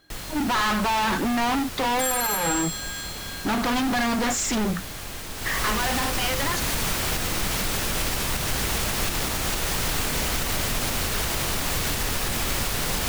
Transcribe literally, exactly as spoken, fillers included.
Baba, não tô, não tô lembrando assim. Agora da pedra.